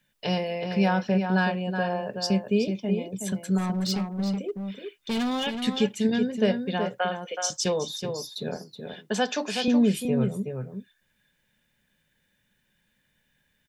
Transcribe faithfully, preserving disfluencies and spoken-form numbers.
Eee, kıyafetler ya da şey değil, hani, satın alma şeklinde değil, genel olarak tüketimimi de biraz daha seçici olsun istiyorum. Mesela çok film izliyorum.